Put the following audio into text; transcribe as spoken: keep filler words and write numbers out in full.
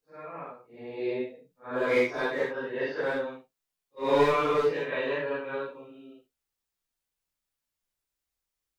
मतलब एक साल के अंदर रेस्ट करा दूं और उससे पहले अगर तुम